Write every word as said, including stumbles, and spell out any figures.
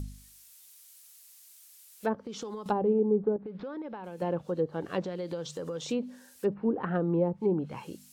وقتی شما برای نجات جان برادر خودتان عجله داشته باشید، به پول اهمیت نمی دهید.